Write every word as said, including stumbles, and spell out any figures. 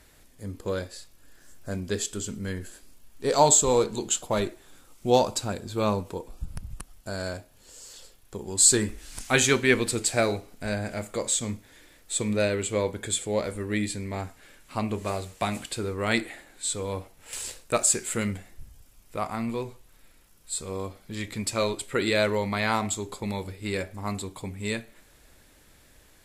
in place, and this doesn't move. It also it looks quite watertight as well, but uh, but we'll see. As you'll be able to tell, uh, I've got some some there as well, because for whatever reason my handlebars bank to the right, so that's it from that angle. So as you can tell, it's pretty aero. My arms will come over here, my hands will come here.